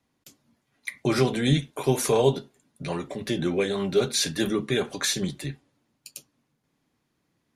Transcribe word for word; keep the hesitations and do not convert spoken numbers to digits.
Aujourd'hui, Crawford, dans le comté de Wyandot, s'est développé à proximité.